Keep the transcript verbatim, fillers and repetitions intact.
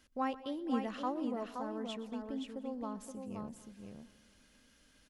Why, Amy, Why, the holly wildflowers are weeping for the loss of you.